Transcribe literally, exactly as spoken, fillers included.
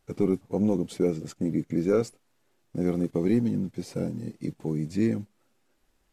который во многом связан с книгой «Экклезиаст», наверное, и по времени написания, и по идеям.